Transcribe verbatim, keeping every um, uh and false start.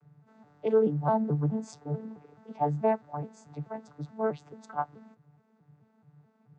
Italy won the winning spoon because their points difference was worse than Scotland.